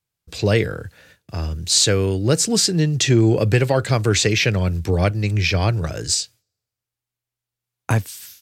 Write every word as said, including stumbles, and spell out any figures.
player. Um, so let's listen into a bit of our conversation on broadening genres. I've